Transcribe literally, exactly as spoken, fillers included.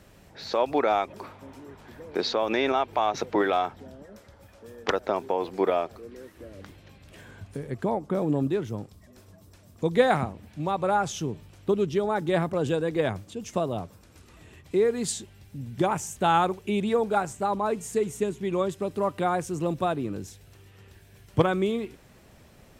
Só buraco. O pessoal nem lá passa por lá para tampar os buracos. É, qual, qual é o nome dele, João? Ô, Guerra, um abraço. Todo dia uma guerra pra gente, né, Guerra? Deixa eu te falar. Eles gastaram, iriam gastar mais de seiscentos milhões para trocar essas lamparinas. Para mim,